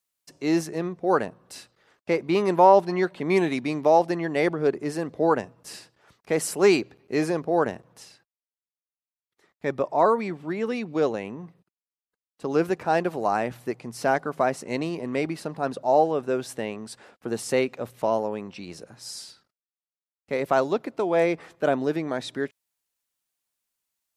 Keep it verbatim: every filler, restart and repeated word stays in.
is important. Okay, being involved in your community, being involved in your neighborhood is important. Okay, sleep is important. Okay, but are we really willing to live the kind of life that can sacrifice any and maybe sometimes all of those things for the sake of following Jesus? Okay, if I look at the way that I'm living my spiritual